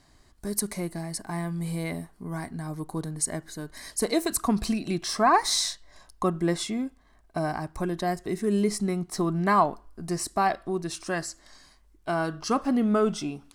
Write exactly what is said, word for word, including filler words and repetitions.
But it's okay, guys. I am here right now recording this episode. So if it's completely trash, God bless you. Uh, I apologize. But if you're listening till now, despite all the stress, uh, drop an emoji